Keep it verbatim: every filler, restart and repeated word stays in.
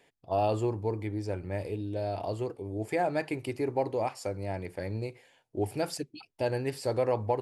ازور برج بيزا المائل، ازور وفيها اماكن كتير برضو احسن يعني، فاهمني. وفي نفس الوقت انا نفسي اجرب برضو